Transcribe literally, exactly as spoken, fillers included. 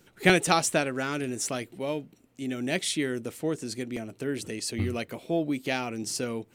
we kind of tossed that around, and it's like, well, you know, next year the fourth is going to be on a Thursday, so you're like a whole week out, and so